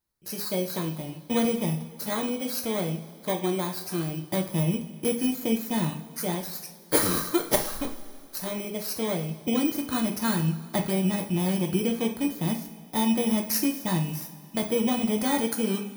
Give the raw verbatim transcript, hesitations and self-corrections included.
to say something. What is it? Tell me the story for one last time, okay? If you say so, just tell me the story. Once upon a time, a gray knight married a beautiful princess, and they had two sons, but they wanted a daughter too.